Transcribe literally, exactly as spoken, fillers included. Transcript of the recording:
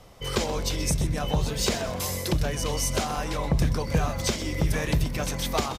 Chodzi z kim ja wodzę się, tutaj zostają tylko prawdziwi, weryfikacja trwa.